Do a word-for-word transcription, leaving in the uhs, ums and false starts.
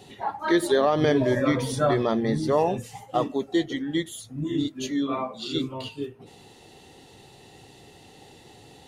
Que sera même le luxe de ma maison à côté du luxe liturgique?